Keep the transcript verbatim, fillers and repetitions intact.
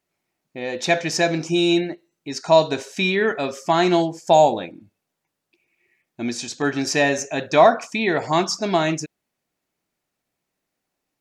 Uh, chapter seventeen is called The Fear of Final Falling. Now, Mister Spurgeon says, a dark fear haunts the minds of